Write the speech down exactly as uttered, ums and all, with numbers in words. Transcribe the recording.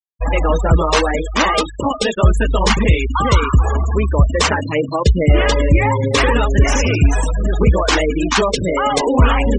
It goes some other way, hey, pop the goes to Don P, P. We got the champagne poppin', turn up the cheese. We got ladies dropping, all I can